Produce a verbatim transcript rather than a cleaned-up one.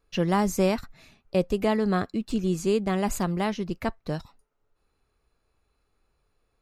laser est également utilisé dans l'assemblage des capteurs.